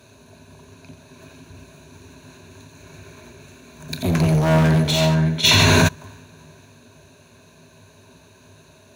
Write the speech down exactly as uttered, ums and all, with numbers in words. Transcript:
and a large